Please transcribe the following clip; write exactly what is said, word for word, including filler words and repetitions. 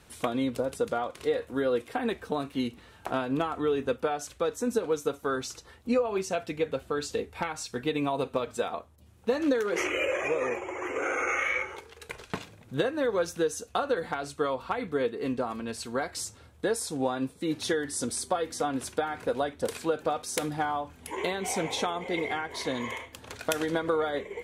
funny, but that's about it, really. Kind of clunky, uh, not really the best, but since it was the first, you always have to give the first a pass for getting all the bugs out. Then there was... Whoa. Then there was this other Hasbro hybrid Indominus Rex. This one featured some spikes on its back that like to flip up somehow, and some chomping action. If I remember right,